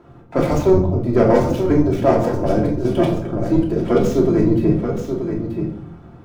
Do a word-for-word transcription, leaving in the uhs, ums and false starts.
Verfassung und die daraus entspringende Staatsanwalt sind durch das Prinzip der Volkssouveränität. Volkssouveränität.